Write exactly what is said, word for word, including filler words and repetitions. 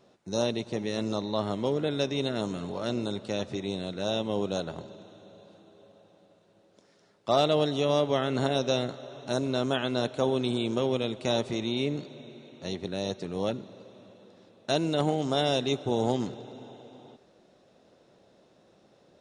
ذلك بأن الله مولى الذين آمنوا وأن الكافرين لا مولى لهم. قال: والجواب عن هذا أن معنى كونه مولى الكافرين أي في الآية الأولى أنه مالكهم،